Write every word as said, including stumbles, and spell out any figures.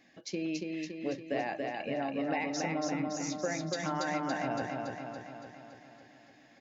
with that, that you know, the maximum springtime uh,